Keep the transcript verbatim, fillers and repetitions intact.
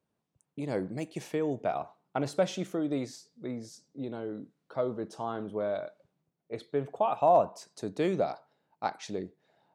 you know, make you feel better. And especially through these, these, you know, COVID times where it's been quite hard to do that, actually.